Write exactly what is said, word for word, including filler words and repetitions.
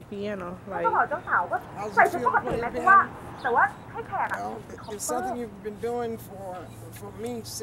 piano. Like, how's it feel to play the piano? Well, it's something you've been doing for for me.